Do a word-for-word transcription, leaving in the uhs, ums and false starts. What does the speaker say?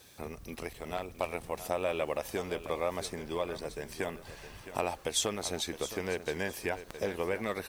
regional para reforzar la elaboración de programas individuales de atención a las personas en situación de dependencia, el Gobierno regional